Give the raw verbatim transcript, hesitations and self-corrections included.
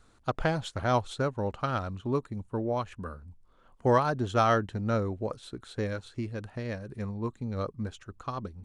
I passed the house several times looking for Washburn, for I desired to know what success he had had in looking up Mister Cobbing.